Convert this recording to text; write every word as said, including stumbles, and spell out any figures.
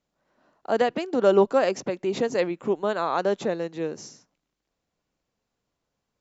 adapting to the local expectations and recruitment are other challenges